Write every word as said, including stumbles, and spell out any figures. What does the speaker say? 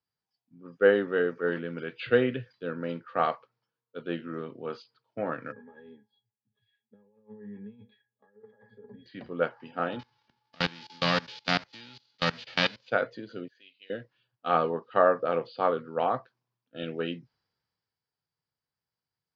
very, very, very limited trade. Their main crop that they grew was corn or maize. Now, one more unique artifacts that these people left behind are these large statues, large head statues that we see here. Uh, were carved out of solid rock and weighed